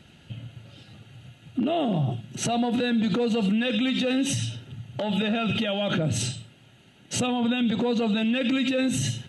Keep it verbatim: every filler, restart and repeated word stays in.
No, some of them because of negligence of the healthcare workers. Some of them because of the negligence